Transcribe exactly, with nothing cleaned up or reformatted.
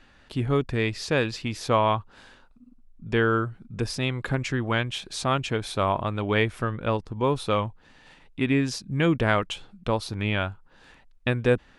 Quixote says he saw there the same country wench Sancho saw on the way from El Toboso, it is no doubt Dulcinea, and that